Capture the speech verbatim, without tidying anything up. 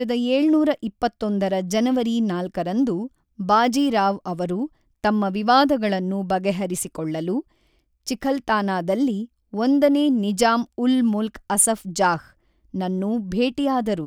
ಸಾವಿರದ ಏಳುನೂರ ಇಪ್ಪತ್ತೊಂದರ ಜನವರಿ ನಾಲ್ಕರಂದು ಬಾಜಿ ರಾವ್ ಅವರು ತಮ್ಮ ವಿವಾದಗಳನ್ನು ಬಗೆಹರಿಸಿಕೊಳ್ಳಲು ಚಿಕಲ್ತಾನಾದಲ್ಲಿ ಒಂದನೇ ನಿಜಾಂ-ಉಲ್-ಮುಲ್ಕ್ ಅಸಫ್ ಜಾಹ್ ನನ್ನು ಭೇಟಿಯಾದರು.